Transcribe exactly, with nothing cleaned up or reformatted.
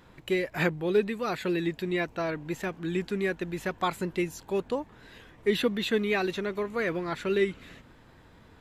কে বলে দিব আসলে লিথুনিয়া তার ভিসা লিথুনিয়াতে ভিসা পার্সেন্টেজ কত, এইসব বিষয় নিয়ে আলোচনা করব এবং আসলেই